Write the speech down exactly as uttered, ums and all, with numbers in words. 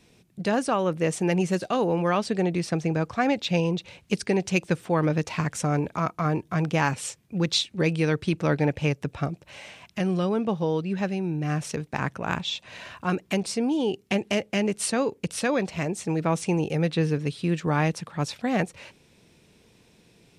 does all of this, and then he says, oh, and we're also going to do something about climate change. It's going to take the form of a tax on on on gas, which regular people are going to pay at the pump. And lo and behold, you have a massive backlash. Um, and to me, and, and, and it's so it's so intense, and we've all seen the images of the huge riots across France.